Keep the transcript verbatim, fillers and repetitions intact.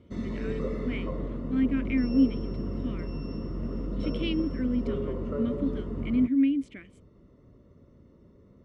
and out of the way while I got Arowena into the car. She came with early dawn, muffled up and in her maid's dress.